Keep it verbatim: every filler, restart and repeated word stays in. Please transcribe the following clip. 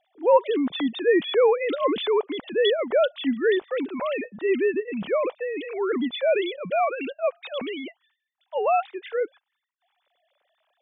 Welcome to today's show, and on the show with me today, I've got two great friends of mine, David and Jonathan, and we're going to be chatting about an upcoming Alaska trip.